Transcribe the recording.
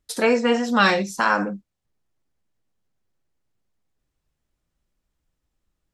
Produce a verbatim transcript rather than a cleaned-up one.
três vezes mais, sabe?